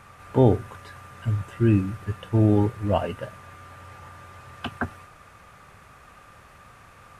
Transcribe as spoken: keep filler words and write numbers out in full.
balked and threw the tall rider.